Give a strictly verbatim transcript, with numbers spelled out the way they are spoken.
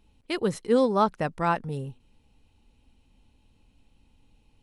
It was ill luck that brought me.